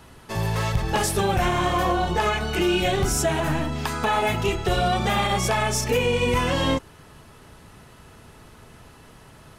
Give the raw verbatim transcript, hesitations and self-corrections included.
Pastoral da Criança, para que todas as crianças